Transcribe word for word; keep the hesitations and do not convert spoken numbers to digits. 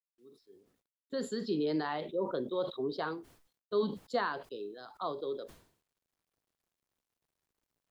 这十几年来，有很多同乡都嫁给了澳洲的。